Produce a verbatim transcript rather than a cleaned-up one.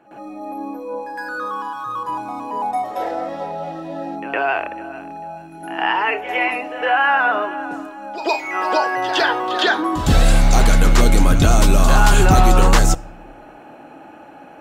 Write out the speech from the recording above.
Yeah. I can't stop. I got the plug in my dollar. I get the rest.